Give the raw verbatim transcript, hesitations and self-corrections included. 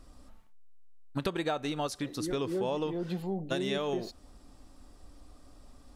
Muito obrigado aí, Mouse Criptos, pelo eu, follow. Eu divulguei Daniel...